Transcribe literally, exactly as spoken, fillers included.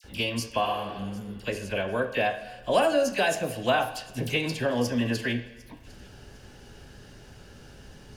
GameSpot, and places that I worked at, a lot of those guys have left the games journalism industry